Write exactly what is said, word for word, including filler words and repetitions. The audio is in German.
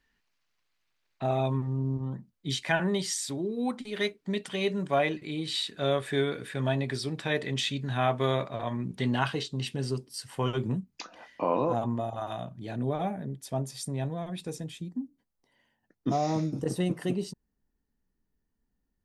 Ähm, ich kann nicht so direkt mitreden, weil ich äh, für, für meine Gesundheit entschieden habe, ähm, den Nachrichten nicht mehr so zu folgen. Oh, Am äh, Januar, im zwanzigsten Januar habe ich das entschieden. Ähm, deswegen kriege ich